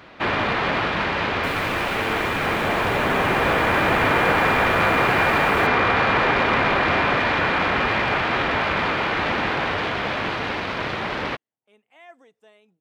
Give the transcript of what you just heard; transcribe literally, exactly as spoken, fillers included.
In everything,